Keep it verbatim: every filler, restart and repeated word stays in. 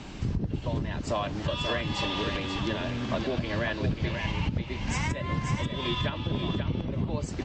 gone outside and got drenched and would have been, you know, like walking around with a big, big set of woolly jumper. And of course,